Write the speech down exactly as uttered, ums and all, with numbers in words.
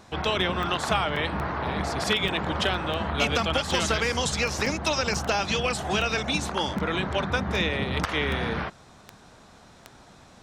Uno no sabe, eh, se siguen escuchando las y tampoco sabemos si es dentro del estadio o es fuera del mismo. Pero lo importante es que